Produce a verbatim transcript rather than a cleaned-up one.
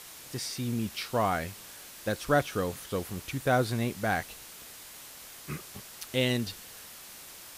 to see me try. That's retro, so from two thousand eight back. And